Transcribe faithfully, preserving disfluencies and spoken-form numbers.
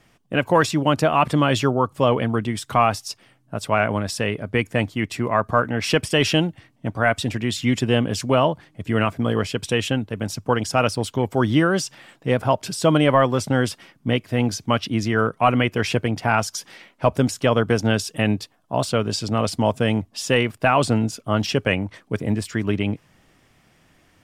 And of course, you want to optimize your workflow and reduce costs. That's why I want to say a big thank you to our partner, ShipStation, and perhaps introduce you to them as well. If you are not familiar with ShipStation, they've been supporting Side Hustle School for years. They have helped so many of our listeners make things much easier, automate their shipping tasks, help them scale their business, and also, this is not a small thing, save thousands on shipping with industry-leading